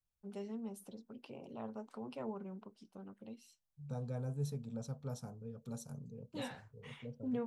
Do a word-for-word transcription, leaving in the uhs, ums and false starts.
de semestres, porque la verdad como que aburre un poquito, ¿no crees? Dan ganas de seguirlas aplazando y aplazando y aplazando y aplazando. No